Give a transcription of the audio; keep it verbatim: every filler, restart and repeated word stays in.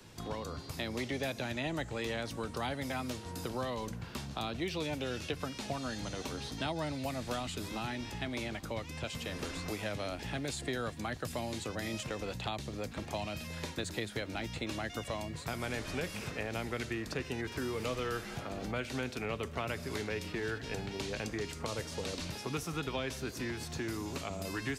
rotor. And we do that dynamically as we're driving down the, the road, uh, usually under different cornering maneuvers. Now we're in one of Roush's nine hemianechoic test chambers. We have a hemisphere of microphones arranged over the top of the component. In this case, we have nineteen microphones. Hi, my name's Nick, and I'm going to be taking you through another uh, measurement and another product that we make here in the N V H Products Lab. So this is a device that's used to uh, reduce